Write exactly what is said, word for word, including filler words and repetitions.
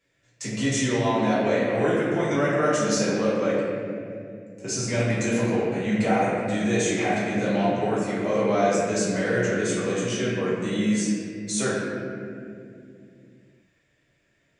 to get you along that way, or even point in the right direction to say, look, like, this is going to be difficult, but you got to do this. You have to get them on board with you. Otherwise, this marriage or this relationship or these certain